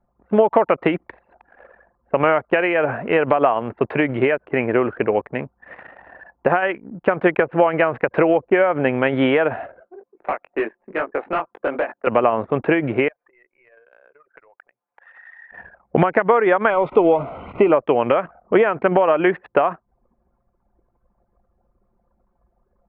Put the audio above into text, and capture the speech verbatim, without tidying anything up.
små korta tips som ökar er, er balans och trygghet kring rullskidåkning. Det här kan tyckas vara en ganska tråkig övning, men ger faktiskt ganska snabbt en bättre balans och trygghet i, i rullskidåkning. Och man kan börja med att stå stillastående och egentligen bara lyfta